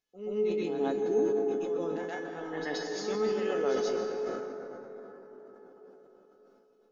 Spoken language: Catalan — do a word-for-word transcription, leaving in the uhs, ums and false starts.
Un clima dur i compta amb una estació meteorològica.